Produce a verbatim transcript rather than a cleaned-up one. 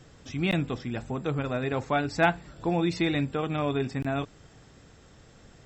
si la foto es verdadera o falsa, como dice el entorno del senador